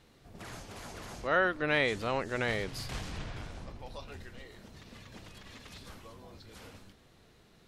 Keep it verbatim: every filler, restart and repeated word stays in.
Where are grenades? I want grenades. A whole lot of grenades.